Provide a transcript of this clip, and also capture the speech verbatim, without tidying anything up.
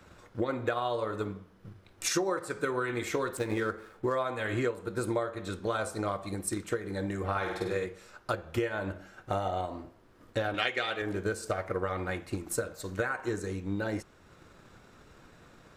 one dollar. The shorts, if there were any shorts in here, were on their heels, but this market just blasting off. You can see trading a new high today again. Um, and I got into this stock at around nineteen cents. So that is a nice